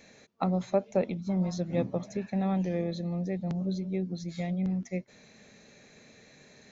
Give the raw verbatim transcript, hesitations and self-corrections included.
abafata ibyemezo bya politiki n'abandi bayobozi mu nzego nkuru z'igihugu zijyanye n'umutekano